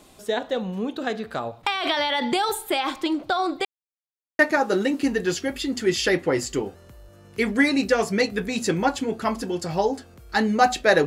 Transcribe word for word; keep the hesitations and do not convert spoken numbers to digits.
certo é muito radical. É, galera, deu certo, então... De... Check out the link in the description to his Shapeways store. It really does make the Vita much more comfortable to hold and much better